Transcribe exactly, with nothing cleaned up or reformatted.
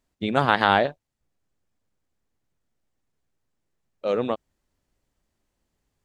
Nhìn nó hài hài á. Ờ đúng rồi.